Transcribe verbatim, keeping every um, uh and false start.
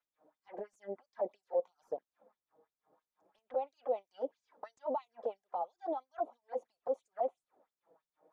had risen to thirty-four thousand. In twenty twenty, when Joe Biden came to power, the number of homeless people stood at